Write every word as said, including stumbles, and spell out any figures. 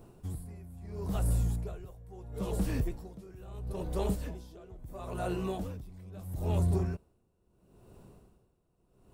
Tous ces vieux racistes jusqu'à leur potence, les cours de l'intendance, les jalons parlent allemand, j'écris la France de